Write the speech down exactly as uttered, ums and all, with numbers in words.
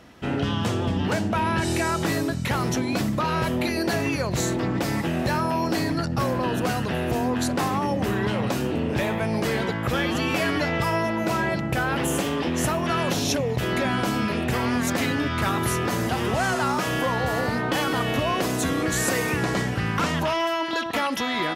We're back up in the country, back in the hills, down in the hollows where the folks are real, living with the crazy and the old wildcats, soda shotgun and coonskin caps. That's where I'm from, and I'm proud to say I'm from the country.